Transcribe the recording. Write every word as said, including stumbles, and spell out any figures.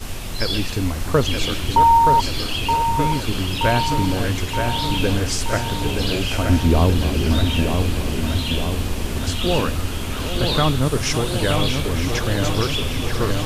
at least in my present circumstances. These would be vastly more interesting than this spectacle of old-time geology in my head. Exploring, I found another short gallery transverse curve